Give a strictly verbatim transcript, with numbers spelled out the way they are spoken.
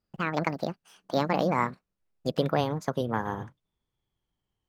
Thao giảm cân này kia. Thì em có để ý là nhịp tim của em á, sau khi mà